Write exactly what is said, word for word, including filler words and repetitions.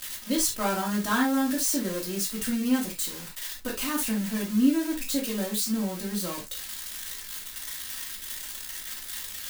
This brought on a dialogue of civilities between the other two, but Catherine heard neither the particulars nor the result.